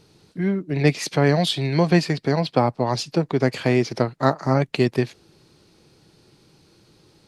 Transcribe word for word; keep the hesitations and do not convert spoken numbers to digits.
eu une expérience, une mauvaise expérience par rapport à un site web que tu as créé? C'est un un hack qui a été f